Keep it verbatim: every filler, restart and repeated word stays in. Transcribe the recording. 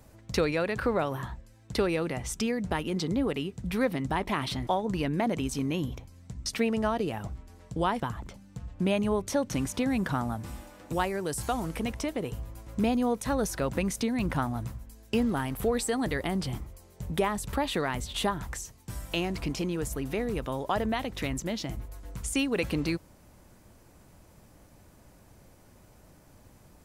Toyota Corolla. Toyota, steered by ingenuity, driven by passion. All the amenities you need. Streaming audio, Wi-Fi, manual tilting steering column, wireless phone connectivity, manual telescoping steering column, inline four-cylinder engine, gas pressurized shocks, and continuously variable automatic transmission. See what it can do.